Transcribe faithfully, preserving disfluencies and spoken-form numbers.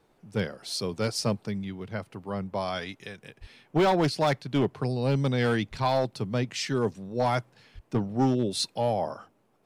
there. So that's something you would have to run by. We always like to do a preliminary call to make sure of what the rules are